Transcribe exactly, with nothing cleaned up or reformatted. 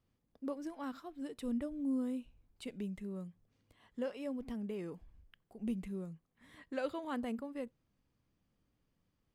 Bỗng dưng òa khóc giữa chốn đông người, chuyện bình thường. Lỡ yêu một thằng đểu, cũng bình thường. Lỡ không hoàn thành công việc